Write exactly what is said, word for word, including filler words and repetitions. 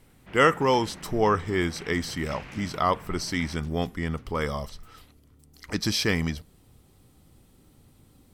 Derrick Rose tore his A C L. He's out for the season, won't be in the playoffs. It's a shame. He's